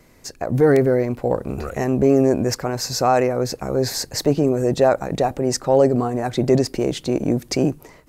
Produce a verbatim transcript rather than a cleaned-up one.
It's very, very important. Right. And being in this kind of society, I was I was speaking with a, Jap a Japanese colleague of mine who actually did his PhD at U of T